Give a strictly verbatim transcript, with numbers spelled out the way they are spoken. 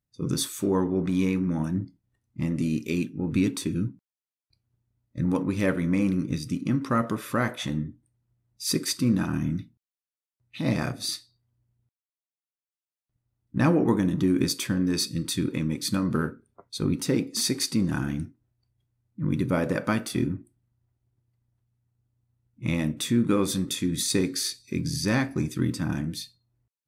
So this four will be a one, and the eight will be a two. And what we have remaining is the improper fraction sixty-nine halves. Now what we're going to do is turn this into a mixed number. So we take sixty-nine and we divide that by two. And two goes into six exactly three times.